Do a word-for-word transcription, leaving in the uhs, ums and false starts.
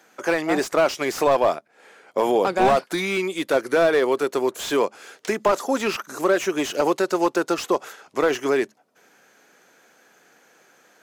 По крайней мере, страшные слова. Вот, ага. Латынь и так далее, вот это вот все. Ты подходишь к врачу и говоришь, а вот это вот это что? Врач говорит,